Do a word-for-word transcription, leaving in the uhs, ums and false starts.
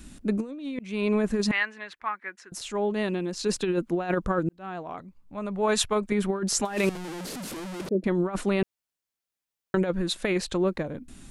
The gloomy Eugene, with his hands in his pockets, had strolled in and assisted at the latter part of the dialogue. When the boy spoke these words sliding, he took him roughly and turned up his face to look at it.